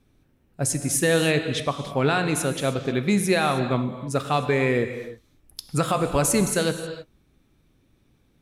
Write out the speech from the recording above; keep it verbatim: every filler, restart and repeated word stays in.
עשיתי סרט, משפחת חולני, סרט שהיה בטלוויזיה, הוא גם זכה ב... זכה בפרסים, סרט